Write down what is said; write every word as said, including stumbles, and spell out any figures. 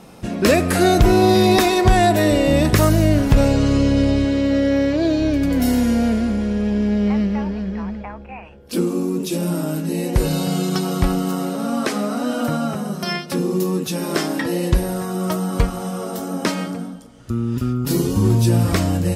लिख दी मेरे हमदम। तू जाने ना, तू जाने ना, तू जाने